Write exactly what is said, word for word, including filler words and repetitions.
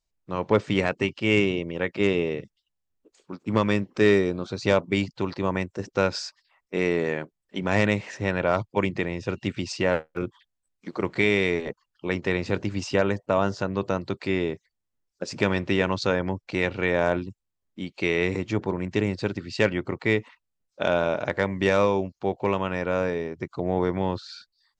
No, pues fíjate que, mira que últimamente, no sé si has visto últimamente estas eh, imágenes generadas por inteligencia artificial. Yo creo que la inteligencia artificial está avanzando tanto que básicamente ya no sabemos qué es real y qué es hecho por una inteligencia artificial. Yo creo que ah, ha cambiado un poco la manera de, de cómo vemos